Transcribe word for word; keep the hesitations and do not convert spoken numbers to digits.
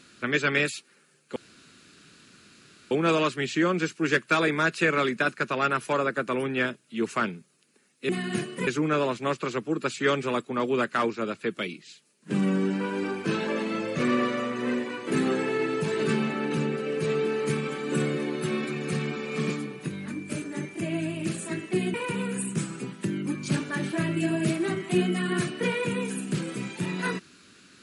A més a més, una de les missions és projectar la imatge i realitat catalana fora de Catalunya i ho fan. És una de les nostres aportacions a la coneguda causa de fer país.